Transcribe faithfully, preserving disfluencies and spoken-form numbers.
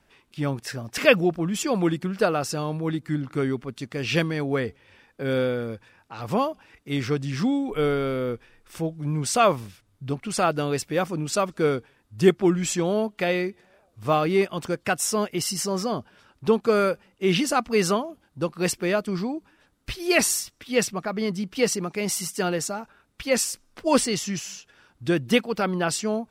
qui ont une très grosse pollution. Molécule là, c'est une molécule que vous peut-être jamais ouais euh, avant. Et je dis jour, euh, faut que nous savions, donc tout ça dans le respect, il faut nous savoir que des pollutions qui varient entre quatre cents et six cents ans. Donc, euh, et jusqu'à présent, donc respect toujours, pièce, pièce, je bien dit pièce, et je insister en ça, pièce processus de décontamination